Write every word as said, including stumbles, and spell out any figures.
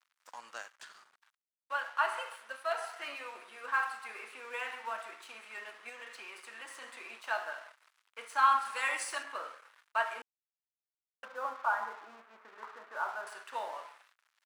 on that? Well, I think the first thing you, you have to do if you really want to achieve uni- unity is to listen to each other. It sounds very simple, but in you don't find it easy to listen to others at all.